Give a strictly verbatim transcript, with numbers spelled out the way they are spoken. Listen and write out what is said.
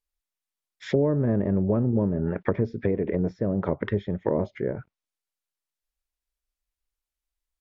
Four men and one woman participated in the sailing competition for Austria.